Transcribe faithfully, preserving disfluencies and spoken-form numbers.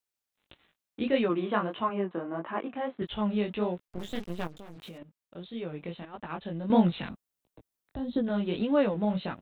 一个有理想的创业者呢，他一开始创业就不是只想赚钱，而是有一个想要达成的梦想。但是呢，也因为有梦想，